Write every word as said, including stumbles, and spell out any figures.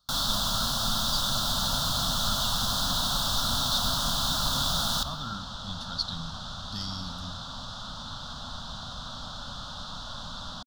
Other interesting daily